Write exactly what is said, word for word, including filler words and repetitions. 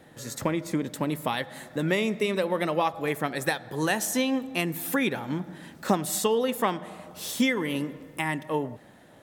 verses twenty-two to twenty-five, the main theme that we're going to walk away from is that blessing and freedom come solely from hearing and obeying.